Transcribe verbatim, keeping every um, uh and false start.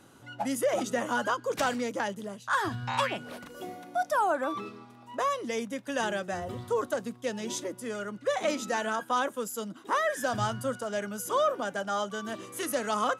Bizi ejderhadan kurtarmaya geldiler. Ah, evet. Bu doğru. Ben Lady Clarabel. Turta dükkanı işletiyorum. Ve ejderha Farfus'un her zaman turtalarımı sormadan aldığını size rahat